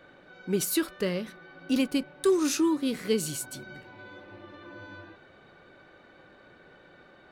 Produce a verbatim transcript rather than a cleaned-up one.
Mais sur Terre, il était toujours irrésistible.